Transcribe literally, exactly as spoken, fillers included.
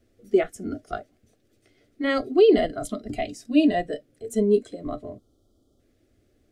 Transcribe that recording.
the atom look like? Now, we know that that's not the case. We know that it's a nuclear model.